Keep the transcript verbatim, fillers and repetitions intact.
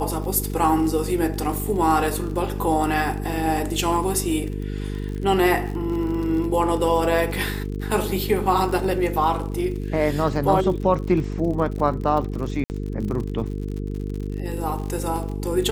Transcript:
post pranzo si mettono a fumare sul balcone e, diciamo così, non è un buon odore che arriva dalle mie parti. Eh no, se Poi... non sopporti il fumo e quant'altro, sì, è brutto. Esatto, esatto. Diciamo